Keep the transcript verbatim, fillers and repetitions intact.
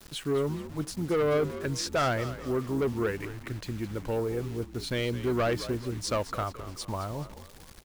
this room, Witzengerode and Stein were deliberating, continued Napoleon with the same derisive and self-confident smile.